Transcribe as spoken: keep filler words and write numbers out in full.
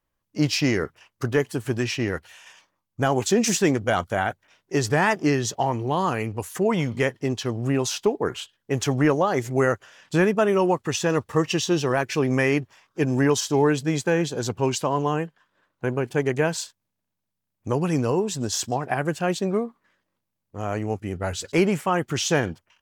each year, predicted for this year. Now, what's interesting about that is that is online before you get into real stores, into real life, where, does anybody know what percent of purchases are actually made in real stores these days as opposed to online? Anybody take a guess? Nobody knows in the smart advertising group? Uh, you won't be embarrassed. eighty-five percent